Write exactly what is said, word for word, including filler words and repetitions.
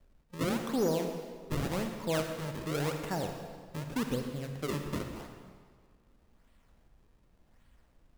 When cool, remove cork and seal it tight, and keep it in a pretty